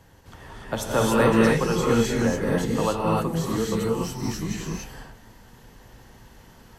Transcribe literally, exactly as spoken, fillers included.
Estableix operacions prèvies a la confecció dels pastissos.